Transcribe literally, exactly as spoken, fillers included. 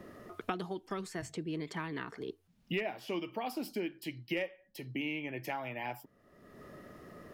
about the whole process to be an Italian athlete. Yeah, so the process to, to get to being an Italian athlete